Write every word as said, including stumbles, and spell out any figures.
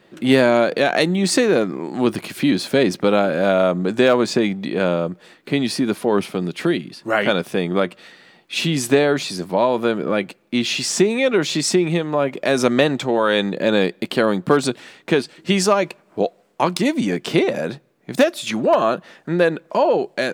Yeah, and you say that with a confused face, but I, um, they always say, um, "Can you see the forest from the trees?" Right, kind of thing. Like she's there, she's involved with him. Like, is she seeing it, or is she seeing him like as a mentor and and a, a caring person? Because he's like, "Well, I'll give you a kid if that's what you want," and then oh, and